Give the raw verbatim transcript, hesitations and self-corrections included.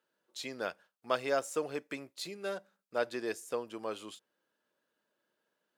Tina, uma reação repentina na direção de uma justiça